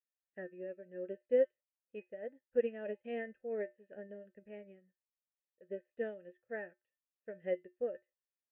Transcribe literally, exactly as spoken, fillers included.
"Have you ever noticed it?" he said, putting out his hand towards his unknown companion. "This stone is cracked from head to foot.